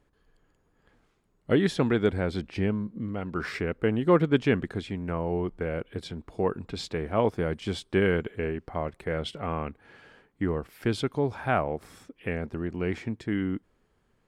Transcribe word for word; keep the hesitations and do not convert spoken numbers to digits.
Are you somebody that has a gym membership and you go to the gym because you know that it's important to stay healthy? I just did a podcast on your physical health and the relation to